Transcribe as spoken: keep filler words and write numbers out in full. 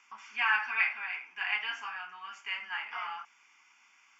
ya correct correct the edges of your nose then like uh